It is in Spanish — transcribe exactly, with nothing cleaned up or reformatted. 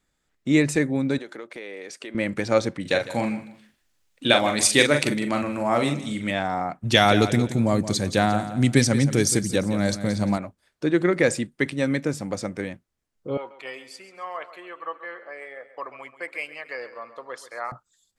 Y el segundo, yo creo que es que me he empezado a cepillar con la mano izquierda, que es mi mano no hábil, y me ha, ya lo tengo como hábito, o sea, ya mi pensamiento es cepillarme una vez con esa mano. Entonces yo creo que así pequeñas metas están bastante bien. Ok, sí, no, es que yo creo que eh, por muy pequeña que de pronto pues sea